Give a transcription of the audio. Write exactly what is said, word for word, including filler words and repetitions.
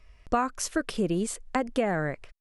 Box for Kitties at Garrick.